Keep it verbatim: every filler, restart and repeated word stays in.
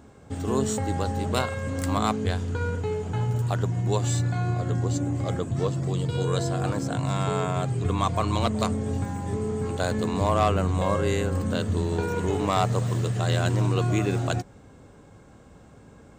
Terus tiba-tiba, maaf ya, ada bos, ada bos, ada bos punya perusahaan yang sangat udah mapan banget lah. Entah itu moral dan moral, entah itu rumah ataupun kekayaannya melebihi dari pacar.